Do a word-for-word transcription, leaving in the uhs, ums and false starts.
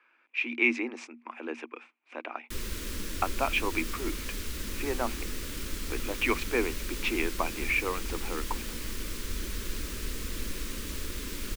She is innocent, my Elizabeth, said I, and that shall be proved. Fear nothing, but let your spirits be cheered by the assurance of her acquittal.